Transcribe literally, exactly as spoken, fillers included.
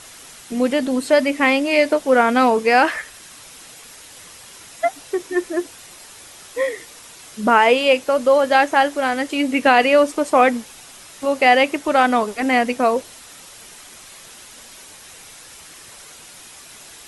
मुझे दूसरा दिखाएंगे, ये तो पुराना हो गया। भाई एक तो दो हजार साल पुराना चीज दिखा रही है उसको शॉर्ट, वो कह रहा है कि पुराना हो गया, नया दिखाओ।